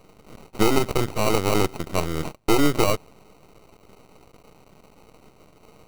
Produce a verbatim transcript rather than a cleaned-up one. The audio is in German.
Bundeszentrale Halle zu kommen. Umsatz